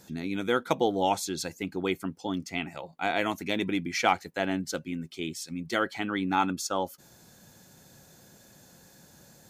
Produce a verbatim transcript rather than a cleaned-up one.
You know, they're a couple of losses, I think, away from pulling Tannehill. I, I don't think anybody would be shocked if that ends up being the case. I mean, Derrick Henry, not himself.